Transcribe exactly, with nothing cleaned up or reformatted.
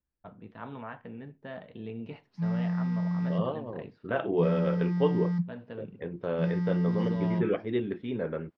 بيتعاملوا معاك ان انت اللي نجحت في ثانويه عامه وعملت اللي انت اه عايزه، لا، فاهم؟ والقدوه. فانت من... انت انت النظام الجديد بالظبط. الوحيد اللي فينا ده.